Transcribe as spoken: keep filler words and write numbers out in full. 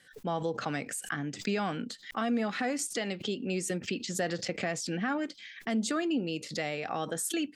Marvel Comics and beyond. I'm your host, Den of Geek News and Features editor Kirsten Howard, and joining me today are the sleep